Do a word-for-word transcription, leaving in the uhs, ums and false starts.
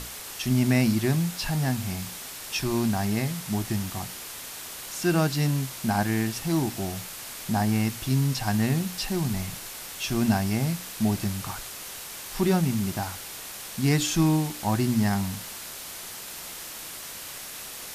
주님의 이름 찬양해. 주 나의 모든 것. 쓰러진 나를 세우고 나의 빈 잔을 채우네. 주 나의 모든 것. 후렴입니다. 예수 어린 양